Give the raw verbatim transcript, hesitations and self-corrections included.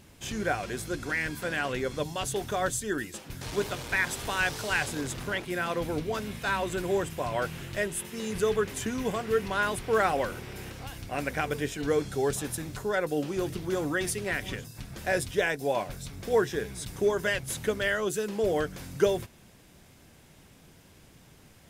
Shootout is the grand finale of the Muscle Car Series, with the Fast Five classes cranking out over one thousand horsepower and speeds over two hundred miles per hour. On the competition road course, it's incredible wheel-to-wheel racing action as Jaguars, Porsches, Corvettes, Camaros, and more go